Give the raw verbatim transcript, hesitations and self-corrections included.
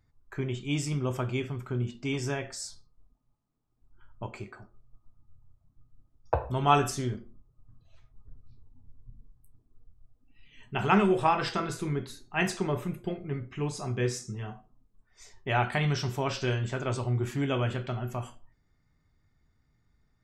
König E sieben, Läufer G fünf, König D sechs. Okay, komm. Normale Züge. Nach langer Rochade standest du mit eins Komma fünf Punkten im Plus am besten, ja. Ja, kann ich mir schon vorstellen. Ich hatte das auch im Gefühl, aber ich habe dann einfach